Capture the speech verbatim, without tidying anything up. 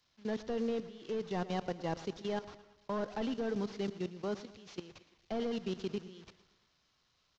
نشتر نے بی اے جامعہ پنجاب سے کیا اور علی گڑھ مسلم یونیورسٹی سے ایل ایل بی کی ڈگری